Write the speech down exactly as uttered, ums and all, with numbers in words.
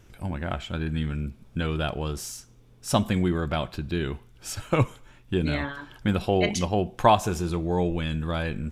Oh my gosh, I didn't even know that was something we were about to do. So, you know, yeah. I mean, the whole, it, the whole process is a whirlwind, right? And